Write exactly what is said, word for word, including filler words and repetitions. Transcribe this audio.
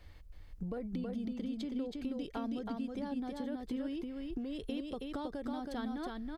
बड्डी गिनतरी च लोकें दी आमद गी ध्याना च रखदे होई में एह् पक्का करना चाह्न्नां